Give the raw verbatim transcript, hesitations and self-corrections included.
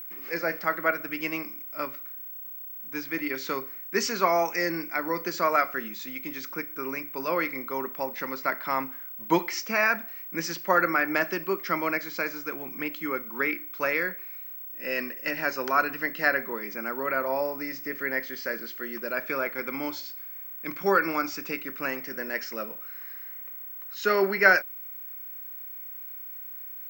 as I talked about at the beginning of this video. So this is all in, I wrote this all out for you. So you can just click the link below, or you can go to paul detrombos dot com books tab. And this is part of my method book, Trombone Exercises That Will Make You a Great Player. And it has a lot of different categories. And I wrote out all these different exercises for you that I feel like are the most important ones to take your playing to the next level. So we got